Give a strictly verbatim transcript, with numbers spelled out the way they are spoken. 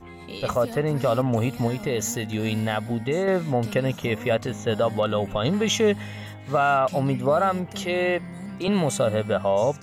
به خاطر اینکه حالا محیط محیط استودیویی نبوده ممکنه کیفیت صدا بالا و پایین بشه و امیدوارم که این مصاحبه ها